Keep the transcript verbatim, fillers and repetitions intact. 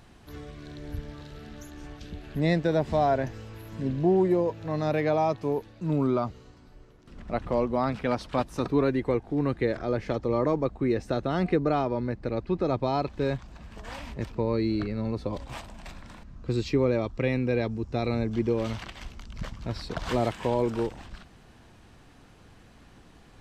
Niente da fare, il buio non ha regalato nulla. Raccolgo anche la spazzatura di qualcuno che ha lasciato la roba qui, è stata anche brava a metterla tutta da parte e poi non lo so cosa ci voleva, prendere e a buttarla nel bidone. Adesso la raccolgo